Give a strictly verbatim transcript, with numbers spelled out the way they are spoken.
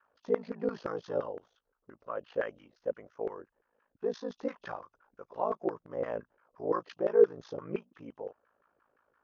"To introduce ourselves," replied Shaggy, stepping forward. "This is Tick-Tock, the Clockwork Man, who works better than some meat people."